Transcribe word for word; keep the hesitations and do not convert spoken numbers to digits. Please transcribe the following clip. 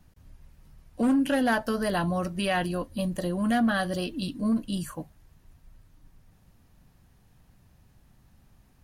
Un relato del amor diario entre una madre y un hijo.